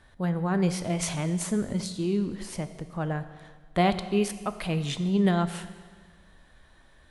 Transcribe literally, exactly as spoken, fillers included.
When one is as handsome as you, said the collar, that is occasion enough.